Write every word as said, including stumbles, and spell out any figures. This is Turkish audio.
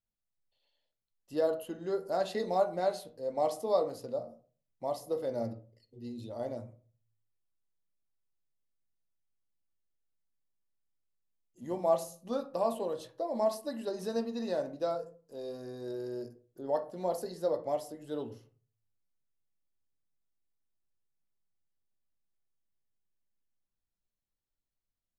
Diğer türlü her şey Mar Mars, e, Mars'ta var mesela. Mars'ta da fena değil deyince aynen. Yo, Marslı daha sonra çıktı ama Mars'ta da güzel izlenebilir yani. Bir daha e, vaktin varsa izle bak. Mars'ta güzel olur.